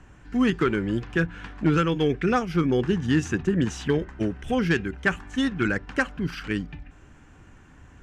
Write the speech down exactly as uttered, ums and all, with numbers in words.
ou économique. Nous allons donc largement dédier cette émission au projet de quartier de la cartoucherie.